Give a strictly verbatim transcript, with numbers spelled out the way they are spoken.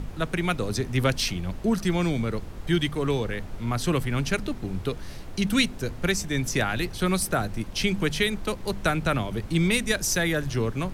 la prima dose di vaccino. Ultimo numero, più di colore, ma solo fino a un certo punto. I tweet presidenziali sono stati cinquecentottantanove, in media sei al giorno,